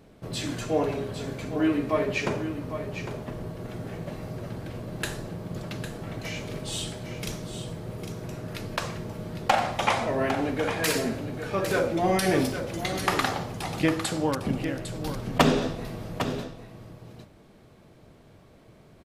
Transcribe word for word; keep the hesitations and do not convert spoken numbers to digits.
two twenty, so it can really bite you, really bite you. All right, I'm gonna go ahead and cut that line and get to work and get to work.